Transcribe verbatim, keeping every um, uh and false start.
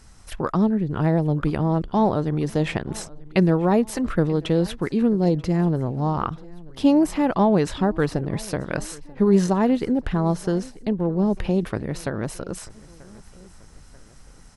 were honored in Ireland beyond all other musicians, and their rights and privileges were even laid down in the law. Kings had always harpers in their service, who resided in the palaces and were well paid for their services.